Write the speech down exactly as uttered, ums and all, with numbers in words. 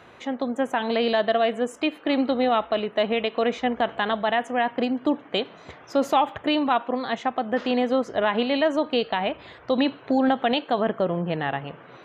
तुमचं चांगलं येईल. अदरवाईज स्टिफ क्रीम तुम्ही वापरली तर हे डेकोरेशन करताना बऱ्याच वेळा क्रीम तुटते. सो सॉफ्ट क्रीम वापरून अशा पद्धतीने जो राहिलेला जो केक आहे तो मी पूर्णपणे कव्हर करून घेणार आहे.